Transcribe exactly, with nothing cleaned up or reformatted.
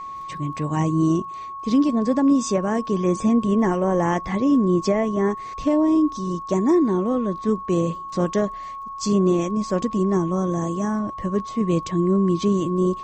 중간 조가인 디링기 건조담니 셰바기 레센디 나로라 다리 니자야 태원기 갸나 나로라 주베 소저 지네 니 소저 디 나로라 야 페버츠베 정유미리 니